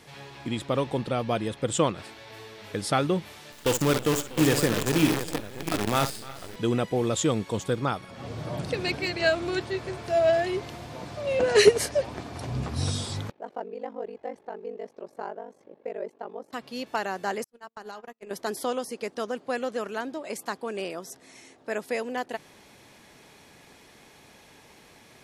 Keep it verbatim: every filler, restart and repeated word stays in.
y disparó contra varias personas. El saldo, dos muertos y decenas de heridos, además de una población consternada. Que me quería mucho y que estaba ahí. Mira eso. Las familias ahorita están bien destrozadas, pero estamos aquí para darles una palabra que no están solos y que todo el pueblo de Orlando está con ellos. Pero fue una tragedia.